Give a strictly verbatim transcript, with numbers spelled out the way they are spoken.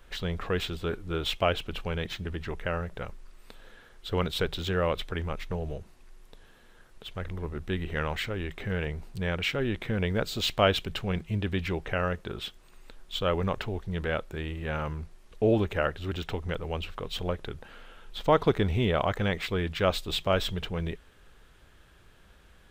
actually increases the, the space between each individual character. So when it's set to zero, it's pretty much normal. Let's make it a little bit bigger here, and I'll show you kerning. Now, to show you kerning, that's the space between individual characters. So we're not talking about the um, all the characters, we're just talking about the ones we've got selected. So if I click in here, I can actually adjust the spacing between the